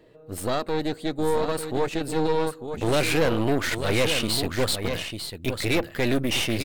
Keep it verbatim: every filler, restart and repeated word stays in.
В заповедях Его восхочет зело. Блажен муж, боящийся Господа и крепко любящий